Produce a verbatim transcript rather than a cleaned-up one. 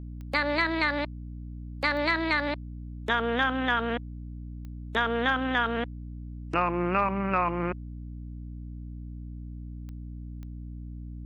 Nom nom nom. Nom nom nom. Nom nom nom. Nom nom nom. Nom nom nom.